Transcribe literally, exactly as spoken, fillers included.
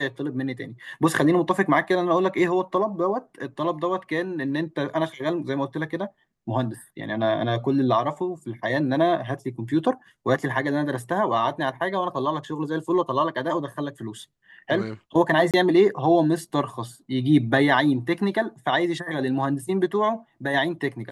هيطلب مني تاني. بص خليني متفق معاك كده، انا اقول لك ايه هو الطلب دوت الطلب دوت كان ان انت، انا شغال زي ما قلت لك كده مهندس. يعني انا انا كل اللي اعرفه في الحياه ان انا هات لي كمبيوتر وهات لي الحاجه اللي انا درستها وقعدني على الحاجه وانا اطلع لك شغل زي الفل واطلع لك اداء وادخل لك فلوس. حلو. تمام. هو كان عايز يعمل ايه؟ هو مسترخص يجيب بياعين تكنيكال، فعايز يشغل المهندسين بتوعه بياعين تكنيكال.